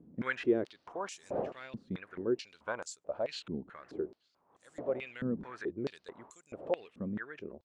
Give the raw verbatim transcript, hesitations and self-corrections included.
and when she acted Portia in the trial scene of The Merchant of Venice at the high school concert, everybody in Mariposa admitted that you couldn't have pulled it from the original.